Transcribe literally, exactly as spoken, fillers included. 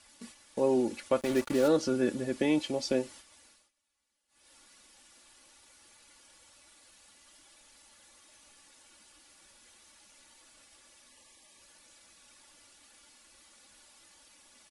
Ou, tipo, atender crianças de, de repente, não sei.